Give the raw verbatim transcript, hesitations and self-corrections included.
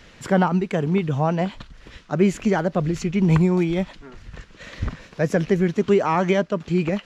इसका नाम भी कर्मी डॉन है। अभी इसकी ज़्यादा पब्लिसिटी नहीं हुई है, वैसे चलते फिरते कोई आ गया तब ठीक है।